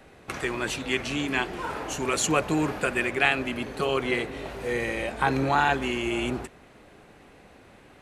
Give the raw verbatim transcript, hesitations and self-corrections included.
Una ciliegina sulla sua torta delle grandi vittorie eh, annuali.